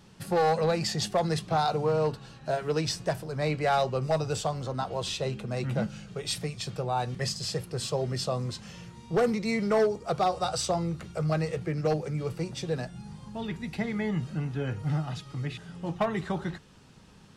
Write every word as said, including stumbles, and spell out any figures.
For Oasis from this part of the world, uh, released Definitely Maybe album. One of the songs on that was Shaker Maker, mm-hmm. which featured the line Mister Sifter sold me songs. When did you know about that song and when it had been wrote and you were featured in it? Well, they, they came in and uh, asked permission. Well, apparently Coca-Cola